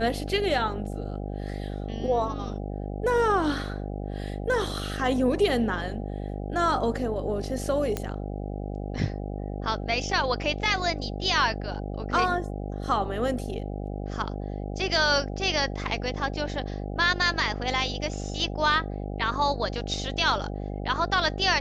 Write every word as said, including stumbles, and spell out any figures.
来是这个样子，哇，那那还有点难。那 OK， 我我去搜一下。好，没事儿，我可以再问你第二个。OK，啊，好，没问题。好，这个这个海龟汤就是妈妈买回来一个西瓜，然后我就吃掉了，然后到了第二